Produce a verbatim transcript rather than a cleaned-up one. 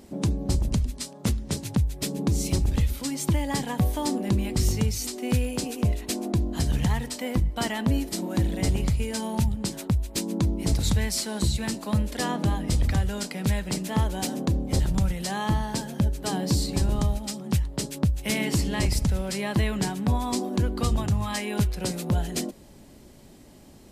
Siempre fuiste la razón de mi existir. Adorarte para mí fue religión. En tus besos yo encontraba el calor que me brindaba el amor y la pasión. Es la historia de un amor como no hay otro igual.